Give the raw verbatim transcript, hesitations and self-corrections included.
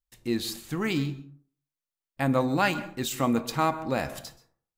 is three, and the light is from the top left.